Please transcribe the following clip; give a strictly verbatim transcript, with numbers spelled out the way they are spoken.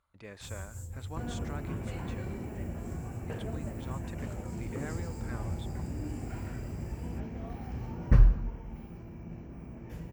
Dear Sir, has one striking feature. Its wings are typical of the aerial powers